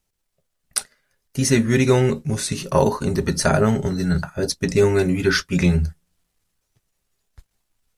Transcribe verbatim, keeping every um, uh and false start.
Diese Würdigung muss sich auch in der Bezahlung und in den Arbeitsbedingungen widerspiegeln.